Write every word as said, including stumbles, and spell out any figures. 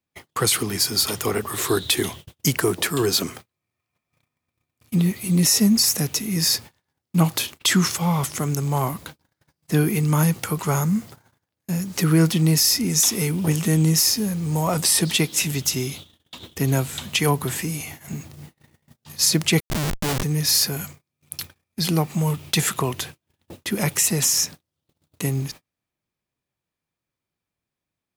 press releases, I thought it referred to ecotourism. In a, in a sense that is not too far from the mark, though in my program, uh, the wilderness is a wilderness uh, more of subjectivity than of geography. And subjective wilderness uh, is a lot more difficult to access than